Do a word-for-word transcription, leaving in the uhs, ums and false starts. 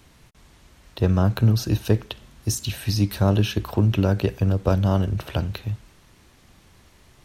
Der Magnus-Effekt ist die physikalische Grundlage einer Bananenflanke.